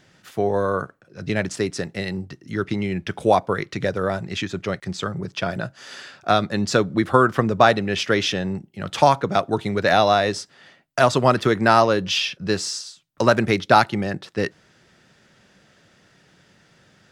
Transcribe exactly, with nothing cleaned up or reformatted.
for the United States and, and European Union to cooperate together on issues of joint concern with China. Um, and so we've heard from the Biden administration, you know, talk about working with allies. I also wanted to acknowledge this eleven-page document that